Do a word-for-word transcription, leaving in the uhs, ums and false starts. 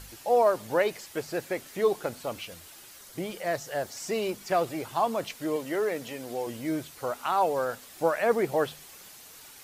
or brake specific fuel consumption. B S F C tells you how much fuel your engine will use per hour for every horse